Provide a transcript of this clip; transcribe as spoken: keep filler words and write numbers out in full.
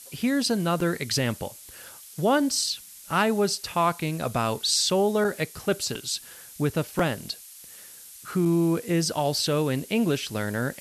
here's another example. Once I was talking about solar eclipses with a friend who is also an English learner